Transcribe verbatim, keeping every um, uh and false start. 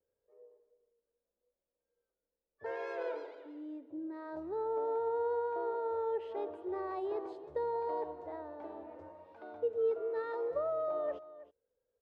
Видно, лошадь знает что-то, видно, лошадь.